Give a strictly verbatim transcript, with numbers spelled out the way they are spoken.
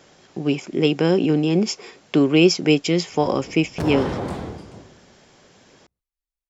with labour unions to raise wages for a fifth year